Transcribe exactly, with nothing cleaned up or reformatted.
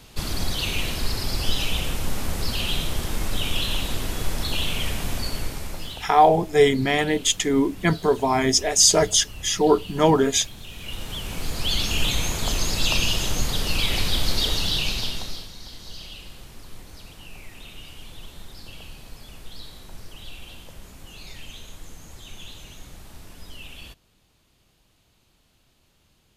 How they manage to improvise at such short notice